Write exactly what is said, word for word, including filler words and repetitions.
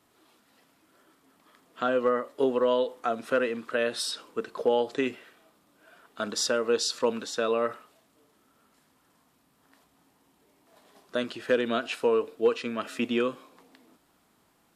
However, overall I'm very impressed with the quality and the service from the seller. Thank you very much for watching my video.